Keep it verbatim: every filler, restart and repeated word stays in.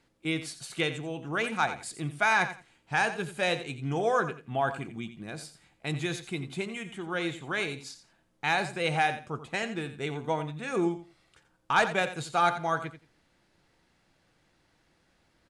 its scheduled rate hikes. In fact, had the Fed ignored market weakness and just continued to raise rates as they had pretended they were going to do, I bet the stock market